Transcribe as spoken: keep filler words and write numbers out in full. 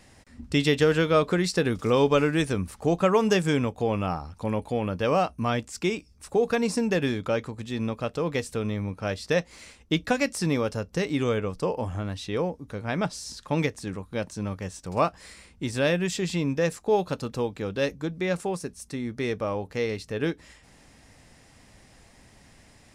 ディージェー ジョジョがお送りしているグローバルリズム福岡ロンデブーのコーナー。このコーナーでは毎月福岡に住んでいる外国人の方をゲストに迎えしていっかげつにわたっていろいろとお話を伺います。今月ろくがつのゲストはイスラエル出身で福岡と東京で Good Beer Faucets というビールバーを経営している